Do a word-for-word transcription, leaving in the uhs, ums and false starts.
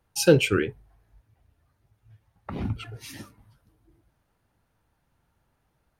century